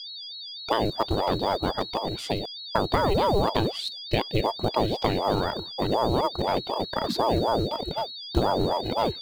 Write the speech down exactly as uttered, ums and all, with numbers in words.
ということはよくわかったんですよ。答えを渡していること自体は、よくないというか、そういうもんだね。どうもね。